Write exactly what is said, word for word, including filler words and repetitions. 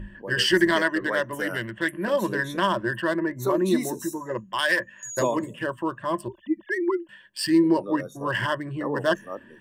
They're shitting on everything I believe in. It's like, no, they're not. They're trying to make so money Jesus. and more people are going to buy it that so, wouldn't care for a console. Same with seeing what no, we, we're having here with Xbox.